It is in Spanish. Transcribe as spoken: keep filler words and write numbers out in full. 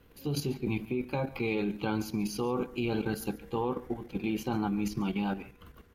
Esto significa que el transmisor y el receptor utilizan la misma llave.